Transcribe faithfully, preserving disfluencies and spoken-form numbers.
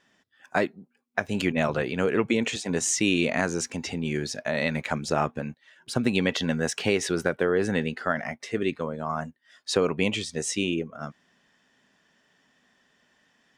I I think you nailed it. You know, it'll be interesting to see as this continues a- and it comes up. And something you mentioned in this case was that there isn't any current activity going on. So it'll be interesting to see. Um,